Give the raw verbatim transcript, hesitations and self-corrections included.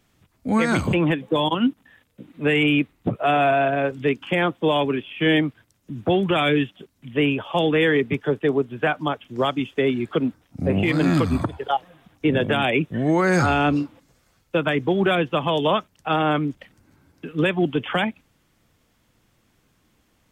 Wow. Everything had gone. The uh, the council, I would assume, bulldozed the whole area because there was that much rubbish there. You couldn't, a wow. human couldn't pick it up in a day. Wow. Um, so they bulldozed the whole lot, um, levelled the track.